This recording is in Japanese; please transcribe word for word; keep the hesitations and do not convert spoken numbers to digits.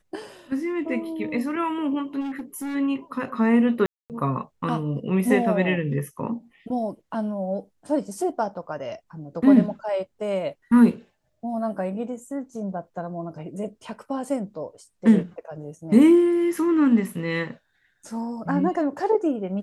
初めて聞き、え、それはもう本当に普通にか買えるというか、ああ、の、お店で食べれるもんですか？う、もう、あの、そうです。スーパーとかで、あの、どこでもうん。買えて、はい。もうなんかイギリス人だったらもうなんかぜひゃくパーセント知ってうん。るって感じですね。えー、そうなんですね。そう、あ、なんえかでもカルディで見